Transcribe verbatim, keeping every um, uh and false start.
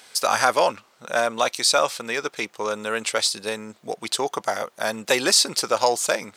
that I have on, um, like yourself and the other people, and they're interested in what we talk about, and they listen to the whole thing.